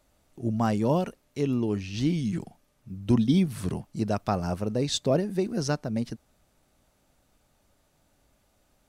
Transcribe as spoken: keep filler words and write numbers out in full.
O maior elogio do livro e da palavra da história veio exatamente